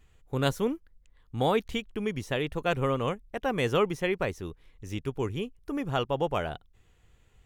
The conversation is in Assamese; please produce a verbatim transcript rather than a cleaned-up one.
শুনাচোন, মই ঠিক তুমি বিচাৰি থকা ধৰণৰ এটা মেজৰ বিচাৰি পাইছোঁ যিটো পঢ়ি তুমি ভাল পাব পাৰা।